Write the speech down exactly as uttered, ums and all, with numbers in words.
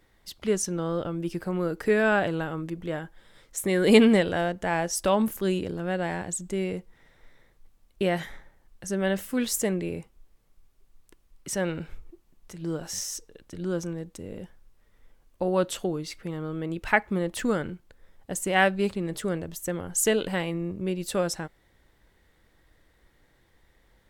bliver til noget, om vi kan komme ud og køre, eller om vi bliver snedet ind, eller der er stormfri, eller hvad der er. Altså det, ja, altså man er fuldstændig sådan, det lyder, det lyder sådan lidt øh, overtroisk på en eller anden måde, men i pagt med naturen. Altså det er virkelig naturen, der bestemmer. Selv herinde midt i Thorshavn.